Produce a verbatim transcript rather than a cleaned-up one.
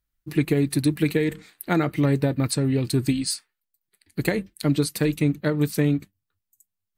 duplicate to duplicate and apply that material to these. Okay, I'm just taking everything